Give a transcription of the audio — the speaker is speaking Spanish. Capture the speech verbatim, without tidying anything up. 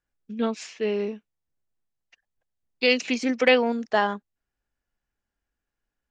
No sé, qué difícil pregunta.